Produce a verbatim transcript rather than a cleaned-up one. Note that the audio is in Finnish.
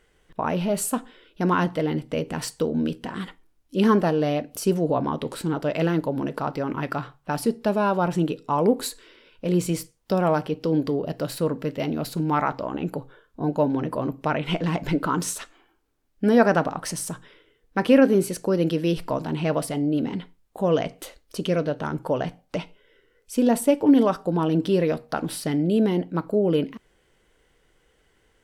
vaiheessa, ja mä ajattelen, että ei tästä tule mitään. Ihan tälleen sivuhuomautuksena toi eläinkommunikaatio on aika väsyttävää, varsinkin aluksi, eli siis todellakin tuntuu, että olisi suurin piirtein juossut maratonin, kun on kommunikoinut parin eläimen kanssa. No joka tapauksessa. Mä kirjoitin siis kuitenkin vihkoon tämän hevosen nimen, Colette. Se kirjoitetaan Colette. Sillä sekunnilla, kun mä olin kirjoittanut sen nimen, mä kuulin